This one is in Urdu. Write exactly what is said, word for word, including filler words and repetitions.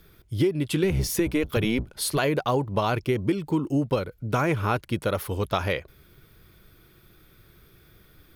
یہ نچلے حصے کے قریب سلائیڈ آؤٹ بار کے بالکل اوپر دائیں ہاتھ کی طرف ہوتا ہے۔